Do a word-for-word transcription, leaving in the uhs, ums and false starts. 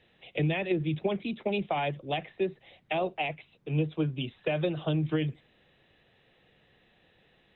and that is the twenty twenty-five Lexus L X, and this was the seven hundred